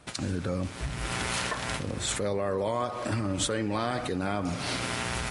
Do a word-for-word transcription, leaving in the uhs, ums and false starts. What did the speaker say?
It uh, uh, fell our lot, uh, seemed like, and I'm